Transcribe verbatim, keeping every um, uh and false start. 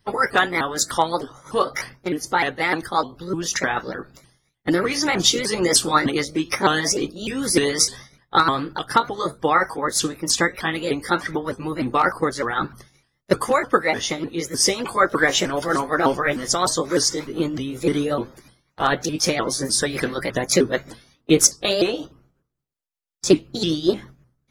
I work on now is called Hook, and it's by a band called Blues Traveler. And the reason I'm choosing this one is because it uses um, a couple of bar chords, so we can start kind of getting comfortable with moving bar chords around. The chord progression is the same chord progression over and over and over, and it's also listed in the video uh, details, and so you can look at that too. But it's A to E